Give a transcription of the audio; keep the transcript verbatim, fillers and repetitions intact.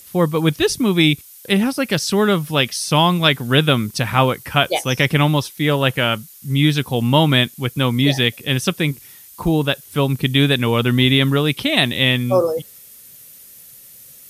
before, but with this movie, it has like a sort of like song-like rhythm to how it cuts. Yes. Like I can almost feel like a musical moment with no music. Yeah. And it's something cool that film could do that no other medium really can. And totally.